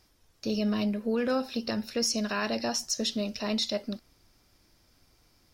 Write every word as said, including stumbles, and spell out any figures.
Die Gemeinde Hohldorf liegt am Flüsschen Radegast zwischen den Kleinstädten